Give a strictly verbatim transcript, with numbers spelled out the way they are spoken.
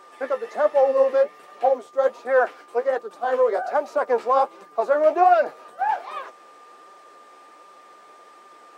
Pick up the tempo a little bit. Home stretch here. Looking at the timer. We got ten seconds left. How's everyone doing?